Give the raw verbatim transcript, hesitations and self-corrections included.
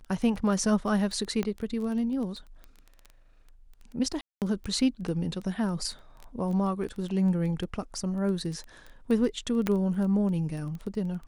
I think myself I have succeeded pretty well in yours." Mister Hale had preceded them into the house, while Margaret was lingering to pluck some roses with which to adorn her morning gown for dinner.